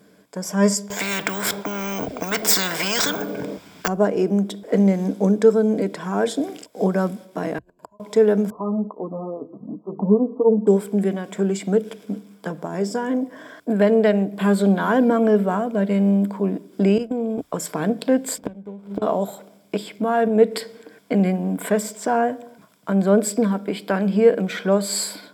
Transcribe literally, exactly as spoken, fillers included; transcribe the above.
Das heißt, wir durften mit servieren, aber eben in den unteren Etagen oder bei einem Cocktailempfang oder Begrüßung durften wir natürlich mit dabei sein. Wenn denn Personalmangel war bei den Kollegen aus Wandlitz, dann durfte auch ich mal mit in den Festsaal. Ansonsten habe ich dann hier im Schloss